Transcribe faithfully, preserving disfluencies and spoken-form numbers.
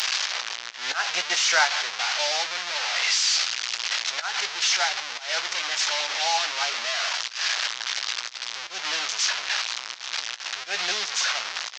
Not get distracted by all the noise. Not get distracted by everything that's going on right now. The good news is coming. The good news is coming.